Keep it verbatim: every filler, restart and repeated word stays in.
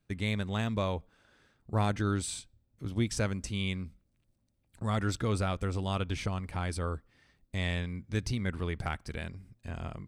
the game in Lambeau. Rodgers, it was week seventeen. Rodgers goes out. There's a lot of Deshaun Kaiser, and the team had really packed it in. Um,